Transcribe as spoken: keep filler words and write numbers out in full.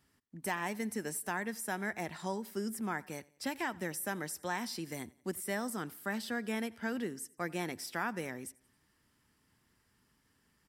Dive into the start of summer at Whole Foods Market. Check out their Summer Splash event with sales on fresh organic produce, organic strawberries,